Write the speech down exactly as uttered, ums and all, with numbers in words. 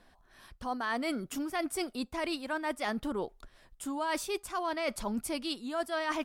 더 많은 중산층 이탈이 일어나지 않도록 주와 시 차원의 정책이 이어져야 할